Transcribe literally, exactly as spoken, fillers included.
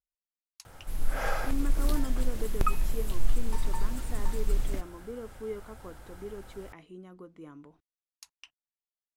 Makawuono biro bedo gi chieng' okinyi to bang' saa abiriyo to yamo biro fuyo ka koth to biro chue ahinya godhiambo.